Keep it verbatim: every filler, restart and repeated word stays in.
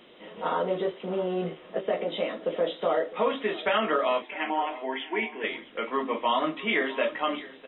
Uh, they just need a second chance, a fresh start. Post is founder of Camelot Horse Weekly, a group of volunteers that comes